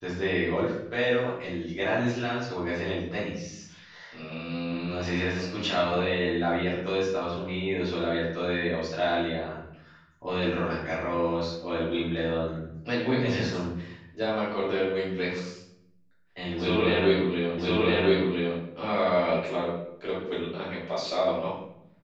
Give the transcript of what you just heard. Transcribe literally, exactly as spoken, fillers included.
desde golf, pero el Grand Slam se juega es en el tenis. No sé si has escuchado del abierto de Estados Unidos o el abierto de Australia o del Roland Garros o del Wimbledon. El Wimbledon. Esos son Ya me acordé del Wimbledon. el Solo el Wimbledon, Wimbledon, solo el Wimbledon. Wimbledon. Ah, claro, creo que fue el año pasado, ¿no?